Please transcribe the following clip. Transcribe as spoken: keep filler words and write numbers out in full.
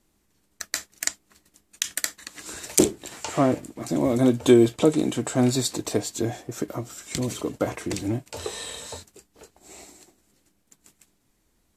Try. I think what I'm going to do is plug it into a transistor tester. If it, I'm sure it's got batteries in it.